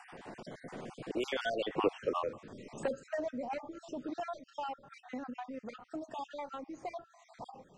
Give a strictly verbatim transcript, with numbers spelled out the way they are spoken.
सबसे बहुत शुक्रिया हमारी वक्त निकाला हाजी साहब।